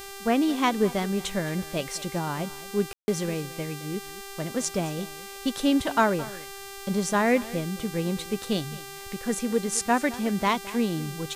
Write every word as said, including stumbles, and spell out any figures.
When he had with them returned, thanks to God, who had commiserated their youth, when it was day, he came to Arioch, and desired him to bring him to the king, because he would discover to him that dream which